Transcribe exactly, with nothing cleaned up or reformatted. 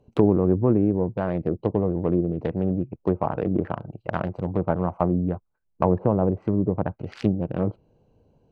tutto quello che volevo, ovviamente tutto quello che volevo nei termini di che puoi fare in dieci anni, chiaramente non puoi fare una famiglia, ma questo non l'avresti voluto fare a prescindere, non